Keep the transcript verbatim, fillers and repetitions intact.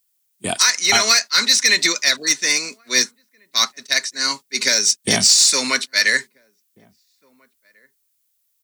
Yes. I, you know I, what? I'm just going to do everything with talk to text now because yeah. it's so much better.